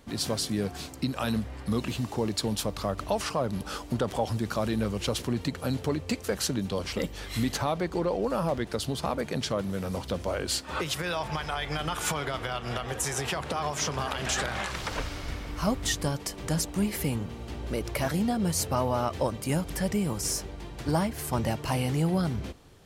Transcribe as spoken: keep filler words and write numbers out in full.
ist, was wir in einem möglichen Koalitionsvertrag aufschreiben. Und da brauchen wir gerade in der Wirtschaftspolitik einen Politikwechsel in Deutschland. Mit Habeck oder ohne Habeck. Das muss Habeck entscheiden, wenn er noch dabei ist. Ich will auch mein eigener Nachfolger werden, damit Sie sich auch darauf schon mal einstellen. Hauptstadt, das Briefing. Mit Carina Mössbauer und Jörg Thaddeus. Live von der Pioneer One.